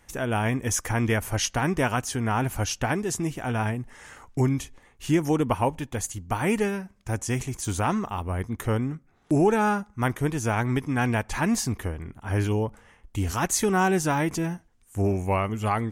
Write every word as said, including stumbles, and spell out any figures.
nicht allein, es kann der Verstand, der rationale Verstand ist nicht allein. Und hier wurde behauptet, dass die beide tatsächlich zusammenarbeiten können oder man könnte sagen, miteinander tanzen können. Also die rationale Seite, wo wir sagen,